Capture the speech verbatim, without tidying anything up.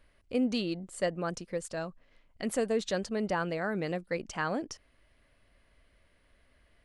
"Indeed," said Monte Cristo. "And so those gentlemen down there are men of great talent?"